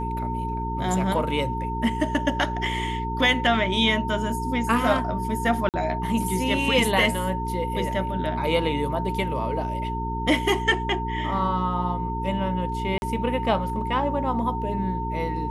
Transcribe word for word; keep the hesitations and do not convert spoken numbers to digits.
Camila, no Ajá. sea corriente. Cuéntame, y entonces fuiste, ah. a, fuiste a Polar. Ay, sí, fuiste, en la noche. Fuiste a Polar. Ahí el idioma de quien lo habla, eh. um, en la noche, sí, porque quedamos como que, ay, bueno, vamos a... En el